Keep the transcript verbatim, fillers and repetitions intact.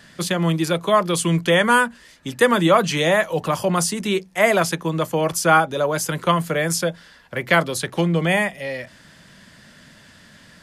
Siamo in disaccordo su un tema. Il tema di oggi è Oklahoma City è la seconda forza della Western Conference. Riccardo, secondo me è